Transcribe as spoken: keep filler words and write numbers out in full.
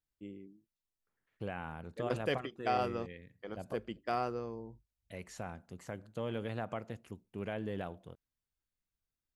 y Claro, que no toda la esté picado, parte, que no la esté pa- picado. exacto, exacto, todo lo que es la parte estructural del auto.